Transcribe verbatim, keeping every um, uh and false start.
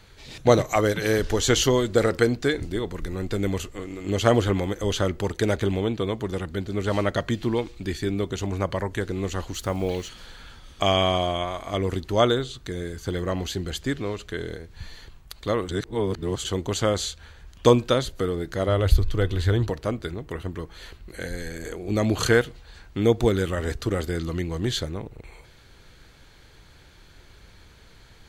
Bueno, a ver, eh, pues eso de repente, digo, porque no entendemos, no sabemos el momento, o sea, el por qué en aquel momento, ¿no? Pues de repente nos llaman a capítulo diciendo que somos una parroquia que no nos ajustamos a, a los rituales, que celebramos sin vestirnos, que, claro, son cosas tontas, pero de cara a la estructura eclesial importantes, ¿no? Por ejemplo, eh, una mujer no puede leer las lecturas del domingo en misa, ¿no?